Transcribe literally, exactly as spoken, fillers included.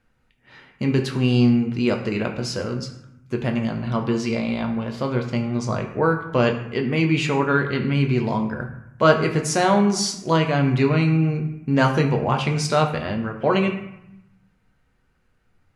in between the update episodes, depending on how busy I am with other things like work, but it may be shorter, it may be longer. But if it sounds like I'm doing nothing but watching stuff and reporting it,